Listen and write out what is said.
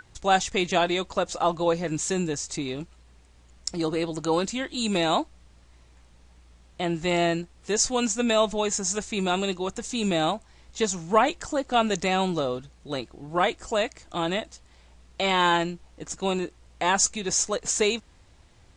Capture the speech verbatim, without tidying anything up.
splash page audio clips, I'll go ahead and send this to you. You'll be able to go into your email, and then this one's the male voice, this is the female. I'm going to go with the female. Just right-click on the download link. Right-click on it, and it's going to ask you to save.